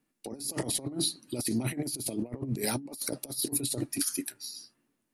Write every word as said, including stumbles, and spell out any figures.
Por estas razones, las imágenes se salvaron de ambas catástrofes artísticas.